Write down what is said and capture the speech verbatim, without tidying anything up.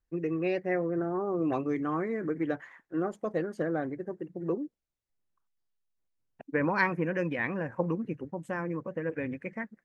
Đừng nghe theo nó mọi người nói, bởi vì là nó có thể nó sẽ là những cái thông tin không đúng. Về món ăn thì nó đơn giản là không đúng thì cũng không sao, nhưng mà có thể là về những cái khác